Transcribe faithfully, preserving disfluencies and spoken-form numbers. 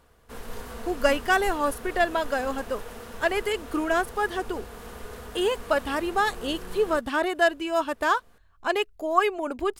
હું ગઈકાલે હોસ્પિટલમાં ગયો હતો અને તે ઘૃણાસ્પદ હતું. એક પથારીમાં એકથી વધારે દર્દીઓ હતા અને કોઈ મૂળભૂત